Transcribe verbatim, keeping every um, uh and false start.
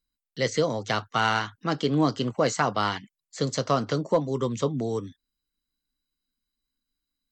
และเสือออกจากป่ามากินงัวกินควายชาวบ้านซึ่งสะท้อนถึงความอุดมสมบูรณ์